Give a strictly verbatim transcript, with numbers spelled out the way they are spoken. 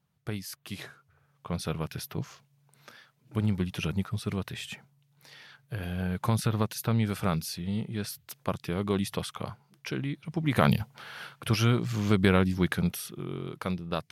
europejskich konserwatystów, bo nie byli to żadni konserwatyści. Konserwatystami we Francji jest partia gaullistowska, czyli republikanie, którzy wybierali w weekend kandydata